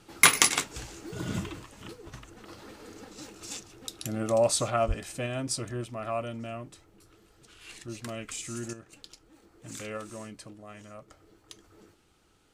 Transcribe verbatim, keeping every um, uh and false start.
And it'll also have a fan. So here's my hot end mount. Here's my extruder. And they are going to line up.